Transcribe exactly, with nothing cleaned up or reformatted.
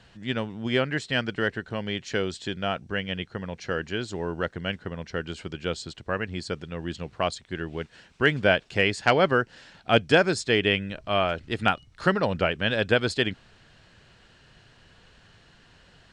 You know, we understand that Director Comey chose to not bring any criminal charges or recommend criminal charges for the Justice Department. He said that no reasonable prosecutor would bring that case. However, a devastating, uh, if not criminal indictment, a devastating